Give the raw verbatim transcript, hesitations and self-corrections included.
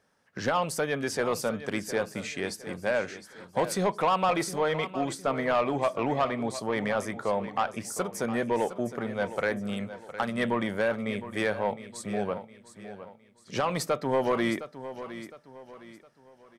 Žalm sedemdesiatosem, tridsiaty šiesty verš. Hoci ho klamali svojimi ústami a lúhali mu svojim jazykom a ich srdce nebolo úprimné pred ním, ani neboli verní v jeho zmluve. Žalmista tu hovorí,